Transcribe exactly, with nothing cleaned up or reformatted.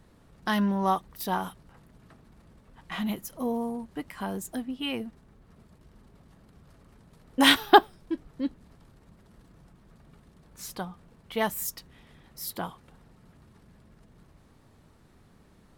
I'm locked up. And it's all because of you. Stop. Just stop.